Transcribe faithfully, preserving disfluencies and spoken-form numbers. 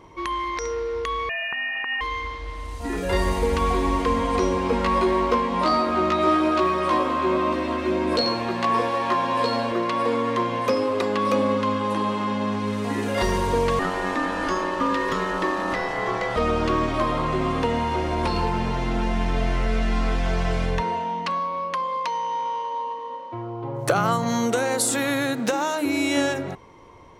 Там, де сідає